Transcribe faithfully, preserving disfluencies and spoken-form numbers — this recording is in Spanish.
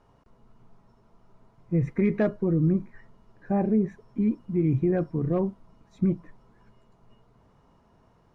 Escrita por Mick Garris y dirigida por Rob Schmidt.